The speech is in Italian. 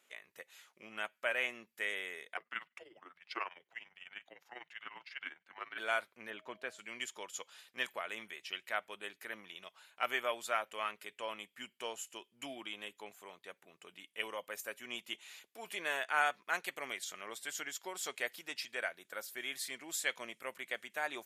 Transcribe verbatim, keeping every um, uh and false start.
un'apparente apertura, diciamo, quindi nei confronti dell'Occidente, ma nella, nel contesto di un discorso nel quale invece il capo del Cremlino aveva usato anche toni piuttosto duri nei confronti appunto di Europa e Stati Uniti. Putin ha anche promesso nello stesso discorso che a chi deciderà di trasferirsi in Russia con i propri capitali